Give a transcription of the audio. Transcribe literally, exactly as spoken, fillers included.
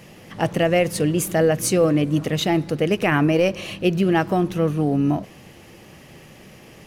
attraverso l'installazione di trecento telecamere e di una control room.